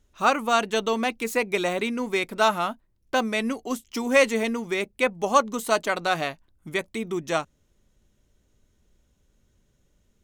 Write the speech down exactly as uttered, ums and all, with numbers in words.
ਹਰ ਵਾਰ ਜਦੋਂ ਮੈਂ ਕਿਸੇ ਗਿਲਹਰੀ ਨੂੰ ਵੇਖਦਾ ਹਾਂ ਤਾਂ ਮੈਨੂੰ ਉਸ ਚੂਹੇ ਜਿਹੇ ਨੂੰ ਵੇਖ ਕੇ ਬਹੁਤ ਗੁੱਸਾ ਚੜ੍ਹਦਾ ਹੈ ਵਿਅਕਤੀ ਦੂਜਾ